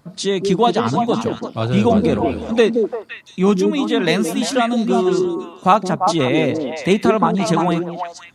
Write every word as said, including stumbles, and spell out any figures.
제 기고하지 않은 거죠. 맞아요, 비공개로. 맞아요. 근데 요즘은 이제 랜셋이라는 그 과학 잡지에 데이터를 많이 제공해